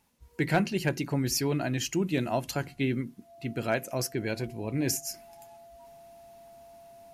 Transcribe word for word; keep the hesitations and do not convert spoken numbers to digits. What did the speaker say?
Bekanntlich hat die Kommission eine Studie in Auftrag gegeben, die bereits ausgewertet worden ist.